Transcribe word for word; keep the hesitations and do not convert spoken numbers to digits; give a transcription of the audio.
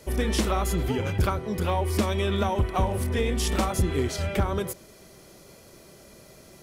Auf den Straßen, wir tranken drauf, sangen laut auf den Straßen. Ich kam ins